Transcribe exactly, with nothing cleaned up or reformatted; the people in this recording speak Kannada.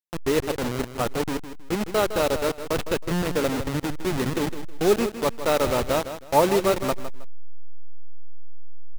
ದೇಹದ ಮೇಲ್ಭಾಗವು ಹಿಂಸಾಚಾರದ ಸ್ಪಷ್ಟ ಚಿಹ್ನೆಗಳನ್ನು ಹೊಂದಿತ್ತು ಎಂದು ಪೊಲೀಸ್ ವಕ್ತಾರರಾದ ಆಲಿವರ್